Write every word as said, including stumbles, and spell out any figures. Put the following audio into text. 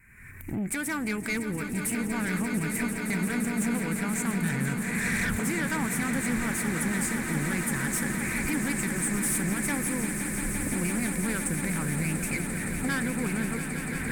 你就这样留给我一句话，然后我就两分钟之后我就要上台了。我记得当我听到这句话的时候，我真的是五味杂陈，因为我会觉得说什么叫做我永远不会有准备好的那一天。那如果我永远都